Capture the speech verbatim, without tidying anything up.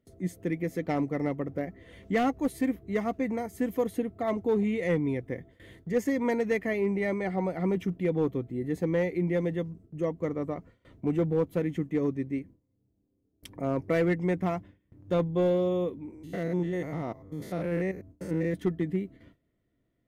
इस तरीके से काम करना पड़ता है। यहाँ को सिर्फ यहाँ पे ना सिर्फ और सिर्फ काम को ही अहमियत है। जैसे मैंने देखा है इंडिया में हम हमें छुट्टियां बहुत होती है। जैसे मैं इंडिया में जब जॉब करता था मुझे बहुत सारी छुट्टियां होती थी। प्राइवेट में था तब मुझे हाँ छुट्टी थी।